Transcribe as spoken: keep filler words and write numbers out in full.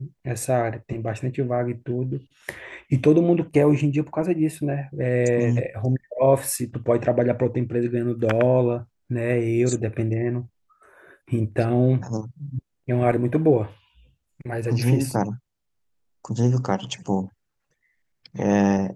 essa área, tem bastante vaga e tudo. E todo mundo quer hoje em dia por causa disso, né? Sim, É, home office, tu pode trabalhar para outra empresa ganhando dólar, né? Euro, dependendo. Então, sim. é uma área muito boa, mas é Inclusive, difícil. cara, inclusive, cara, tipo, é,